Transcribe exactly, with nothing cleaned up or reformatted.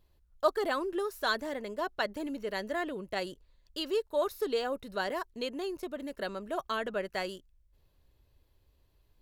ఒక రౌండ్లో సాధారణంగా పద్దెనిమిది రంధ్రాలు ఉంటాయి, ఇవి కోర్సు లేఅవుట్ ద్వారా నిర్ణయించబడిన క్రమంలో ఆడబడతాయి.